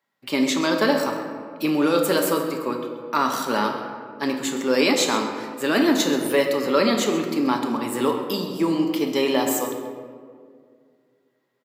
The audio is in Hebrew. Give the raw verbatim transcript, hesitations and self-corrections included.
כי אני שומרת עליך. אם הוא לא יוצא לעשות בדיקות, אחלה, אני פשוט לא אהיה שם. זה לא עניין של וטו, זה לא עניין של אולטימטום, הרי זה לא איום כדי לעשות